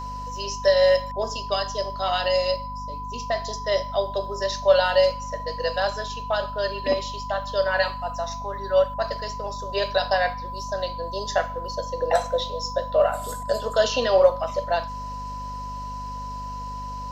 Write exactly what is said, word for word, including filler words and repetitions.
Există o situație în care să existe aceste autobuze școlare, se degrevează și parcările și staționarea în fața școlilor. Poate că este un subiect la care ar trebui să ne gândim și ar trebui să se gândească și inspectoratul. Pentru că și în Europa se practică